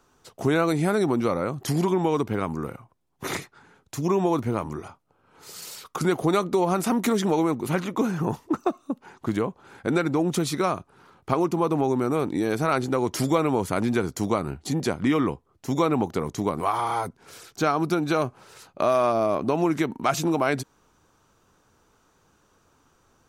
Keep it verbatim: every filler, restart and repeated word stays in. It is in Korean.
고양이는 희한한 게 뭔 줄 알아요? 두 그릇을 먹어도 배가 안 불러요. 두 그릇 먹어도 배가 안 불러. 근데 곤약도 한 삼 킬로그램씩 먹으면 살찔 거예요. 그죠? 옛날에 노홍철 씨가 방울토마토 먹으면은, 예, 살 안 찐다고 두 관을 먹었어. 앉은 자리에서 두 관을. 진짜, 리얼로. 두 관을 먹더라고, 두 관. 와. 자, 아무튼, 저, 아, 너무 이렇게 맛있는 거 많이 드...